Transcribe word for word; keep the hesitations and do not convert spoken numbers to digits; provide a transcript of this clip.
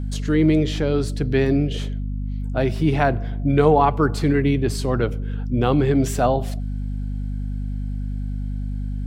streaming shows to binge. Uh, he had no opportunity to sort of numb himself.